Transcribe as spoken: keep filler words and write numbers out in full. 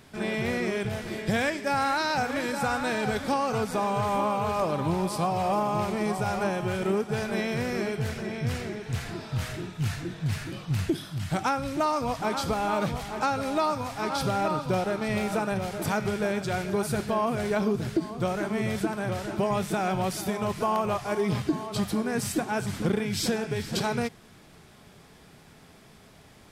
هی در میزنه به کار و زار، موسا میزنه به رود نیل. الله اکبر الله اکبر داره میزنه طبل جنگ و سپاه یهود داره میزنه. بازم آستین و بالا علی کی تونسته از ریشه بکنه.